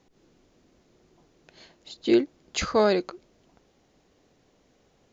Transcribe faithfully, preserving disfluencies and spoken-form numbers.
стиль чхарек